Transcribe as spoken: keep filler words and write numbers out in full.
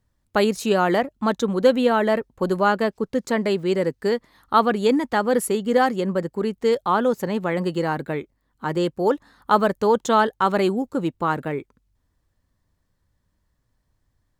பயிற்சியாளர் மற்றும் உதவியாளர் பொதுவாக குத்துச்சண்டை வீரருக்கு அவர் என்ன தவறு செய்கிறார் என்பது குறித்து ஆலோசனை வழங்குகிறார்கள், அதே போல் அவர் தோற்றால் அவரை ஊக்குவிப்பார்கள்.